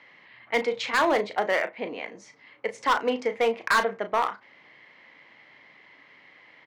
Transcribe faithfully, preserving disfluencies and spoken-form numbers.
and to challenge other opinions. It's taught me to think out of the box.